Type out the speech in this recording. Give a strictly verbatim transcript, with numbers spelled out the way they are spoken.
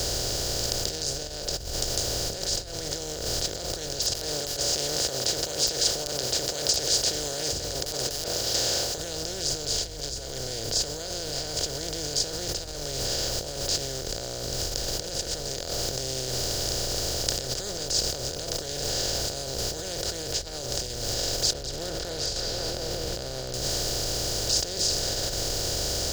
is that next time we go to upgrade this Playing Dota theme from two point six one to two point six two or anything above that, we're going to lose those changes that we made. So rather than have to redo this every time we want to um, benefit from the, uh, the improvements of an upgrade, um, we're going to create a child theme. So as WordPress um, states,